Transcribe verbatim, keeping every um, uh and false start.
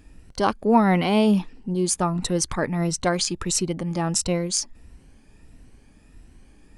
Duck Warren, eh? mused Thong to his partner as Darcy preceded them downstairs.